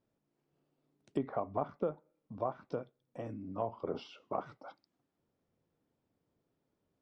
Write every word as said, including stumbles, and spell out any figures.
Ik ha wachte, wachte en noch ris wachte.